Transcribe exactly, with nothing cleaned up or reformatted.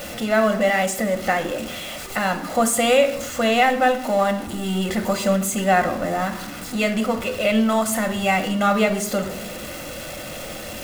que iba a volver a este detalle. Um, José fue al balcón y recogió un cigarro, ¿verdad? Y él dijo que él no sabía y no había visto el